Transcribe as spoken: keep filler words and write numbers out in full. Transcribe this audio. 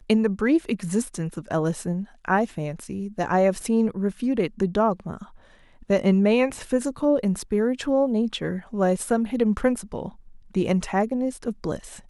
In the brief existence of Ellison, I fancy that I have seen refuted the dogma that in man's physical and spiritual nature lies some hidden principle, the antagonist of bliss.